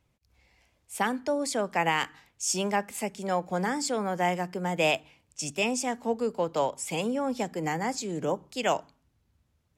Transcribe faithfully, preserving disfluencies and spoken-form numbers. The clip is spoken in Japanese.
山東省から進学先の湖南省の大学まで自転車漕ぐことせんよんひゃくななじゅうろっキロ。